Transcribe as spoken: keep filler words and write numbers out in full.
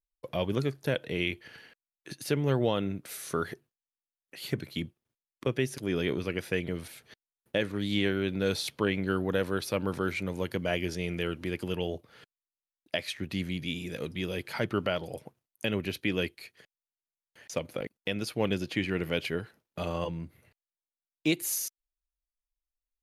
Uh, we looked at a similar one for Hibiki, but basically, like, it was like a thing of every year in the spring or whatever summer version of like a magazine, there would be like a little extra D V D that would be like Hyper Battle, and it would just be like something. And this one is a choose your own adventure. Um, it's